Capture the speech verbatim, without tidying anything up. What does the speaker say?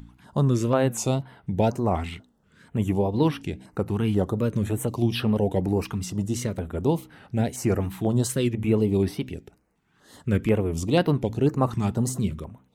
Он называется «Батлаж». На его обложке, которая якобы относится к лучшим рок-обложкам семидесятых годов, на сером фоне стоит белый велосипед. На первый взгляд он покрыт мохнатым снегом.